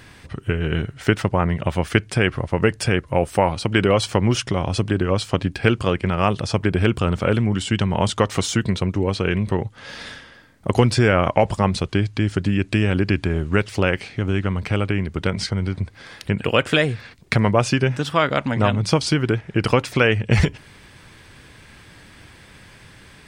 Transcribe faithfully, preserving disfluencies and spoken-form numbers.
øh, fedtforbrænding, og for fedttab, og for vægttab, og for, så bliver det også for muskler, og så bliver det også for dit helbred generelt, og så bliver det helbredende for alle mulige sygdomme, og også godt for psyken, som du også er inde på. Og grund til at opremse det, det er fordi, at det er lidt et uh, red flag. Jeg ved ikke, hvad man kalder det egentlig på dansk. Sådan lidt en, en, et rødt flag? Kan man bare sige det? Det tror jeg godt, man Nå, kan. Men så siger vi det. Et rødt flag.